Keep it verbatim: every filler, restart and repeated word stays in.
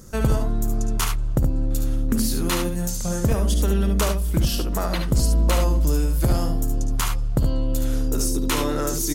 Мы сегодня поймем, что любовь лишь роман. Мы с тобой плывем, с тобой нас